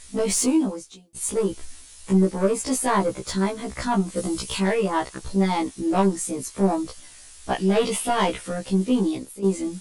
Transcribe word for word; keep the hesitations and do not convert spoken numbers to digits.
No sooner was Jean asleep than the boys decided the time had come for them to carry out a plan long since formed, but laid aside for a convenient season.